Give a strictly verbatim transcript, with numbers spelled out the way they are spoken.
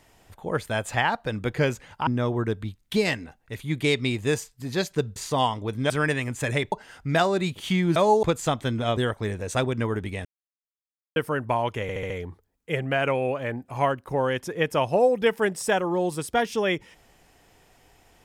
Of course, that's happened because I know where to begin. If you gave me this, just the song with notes or anything and said, hey, melody cues, oh, put something uh, lyrically to this, I wouldn't know where to begin. Different ball game in metal and hardcore. It's, it's a whole different set of rules, especially